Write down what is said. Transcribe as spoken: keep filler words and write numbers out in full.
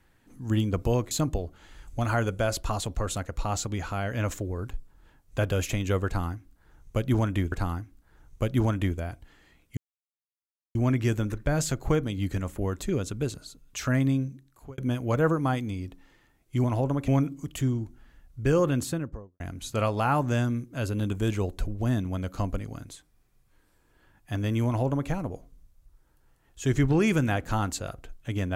Reading the book, simple. Want to hire the best possible person I could possibly hire and afford. That does change over time, but you want to do the time. But you want to do that. You, you want to give them the best equipment you can afford too as a business. Training, equipment, whatever it might need. You want to hold them accountable to build incentive programs that allow them as an individual to win when the company wins. And then you want to hold them accountable. So if you believe in that concept, again,